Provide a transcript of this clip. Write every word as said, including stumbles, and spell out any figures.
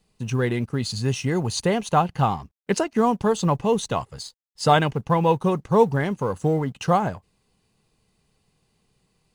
rate increases this year with Stamps dot com. It's like your own personal post office. Sign up with promo code PROGRAM for a four-week trial.